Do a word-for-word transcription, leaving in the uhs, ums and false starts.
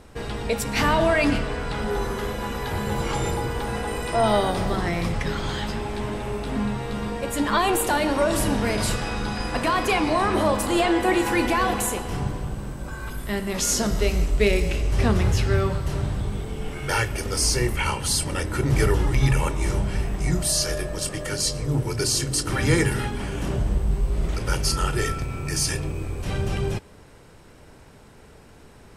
It's powering. Oh my god. It's an Einstein-Rosen bridge. A goddamn wormhole to the M thirty-three galaxy. And there's something big coming through. Back in the safe house, when I couldn't get a read on you, you said it was because you were the suit's creator. But that's not it, is it?